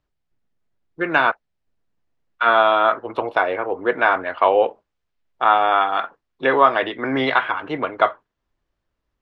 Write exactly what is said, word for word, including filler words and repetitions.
เวียดนามอ่าผมสงสัยครับผมเวียดนามเนี่ยเขาอ่าเรียกว่าไงดีมันมีอาหารที่เหมือนกับ